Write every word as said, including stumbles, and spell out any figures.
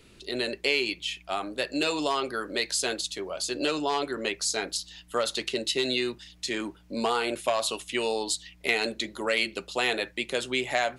in an age um, that no longer makes sense to us. It no longer makes sense for us to continue to mine fossil fuels and degrade the planet because we have